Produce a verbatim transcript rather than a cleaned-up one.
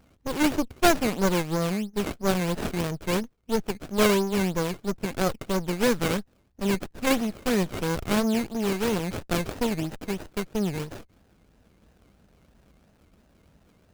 It was a pleasant little room, this one which she entered, with its low windows looking out toward the river, and its tidy furniture all neatly arranged by Sadie's tasteful fingers.